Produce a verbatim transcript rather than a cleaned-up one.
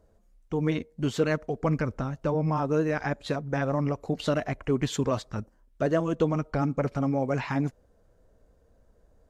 तुम्ही दुसरं app open करता तेव्हा मागं या ॲपच्या बॅकग्राऊंडला खूप साऱ्या ॲक्टिव्हिटीज सुरू असतात, त्याच्यामुळे तुम्हाला काम करताना मोबाईल हँग